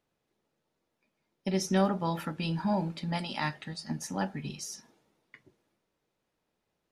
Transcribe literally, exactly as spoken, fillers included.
It is notable for being home to many actors and celebrities.